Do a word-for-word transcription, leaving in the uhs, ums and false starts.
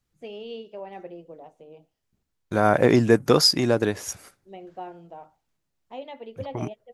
Sí, qué buena película, sí. La Evil Dead dos y la tres. Me encanta. Hay una Es película que vi como- hace